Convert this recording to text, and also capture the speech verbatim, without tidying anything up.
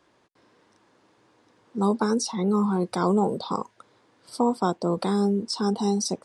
老闆請我去九龍塘科發道間餐廳食飯